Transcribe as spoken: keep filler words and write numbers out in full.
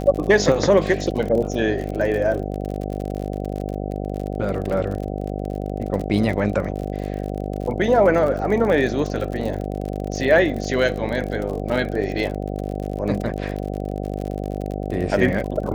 Eso, solo que eso me parece la ideal. Claro, claro. Y con piña, cuéntame. Con piña, bueno, a mí no me disgusta la piña. Si hay, sí voy a comer, pero no me pediría. Bueno. Sí, sí.